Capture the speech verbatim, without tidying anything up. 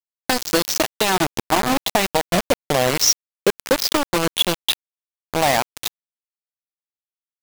As they sat down at the only table at the place, the crystal merchant laughed.